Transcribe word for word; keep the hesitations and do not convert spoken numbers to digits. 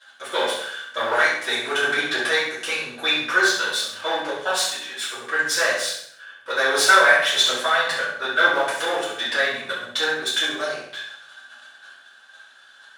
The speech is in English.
Of course, the right thing would have been to take the king and queen prisoners and hold them hostages for the princess, but they were so anxious to find her that no one thought of detaining them until it was too late.